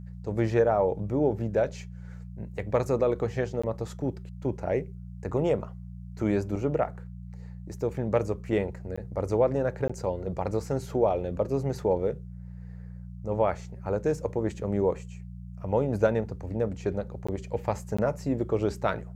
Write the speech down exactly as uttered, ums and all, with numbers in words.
to wyzierało, było widać, jak bardzo dalekosiężne ma to skutki. Tutaj tego nie ma. Tu jest duży brak. Jest to film bardzo piękny, bardzo ładnie nakręcony, bardzo sensualny, bardzo zmysłowy. No właśnie, ale to jest opowieść o miłości. A moim zdaniem to powinna być jednak opowieść o fascynacji i wykorzystaniu.